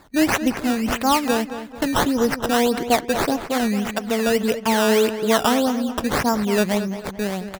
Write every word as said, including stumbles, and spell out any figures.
This became stronger when she was told that the sufferings of the Lady Aoi were owing to some living spirit.